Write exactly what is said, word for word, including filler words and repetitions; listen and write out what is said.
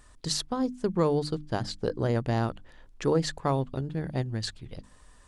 Despite the rolls of dust that lay about, Joyce crawled under and rescued it.